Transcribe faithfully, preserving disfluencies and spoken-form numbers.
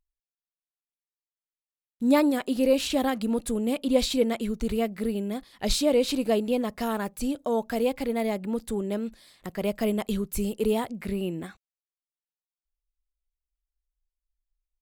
Nyanya igĩrĩ cia rangi mũtune iria cirĩ na ihuti rĩa green ciarĩ cirigainie na karati o karĩa karĩ na rangi mũtune na karĩa karĩ na ihuti rĩa green.